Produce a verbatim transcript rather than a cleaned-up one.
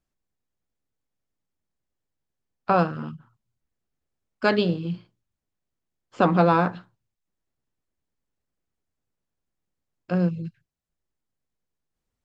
เออก็ดีสัมภาระเออ